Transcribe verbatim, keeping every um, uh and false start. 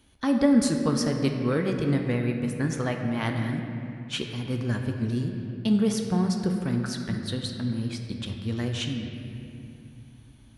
I don't suppose I did word it in a very business-like manner, she added laughingly, in response to Frank Spencer's amazed ejaculation.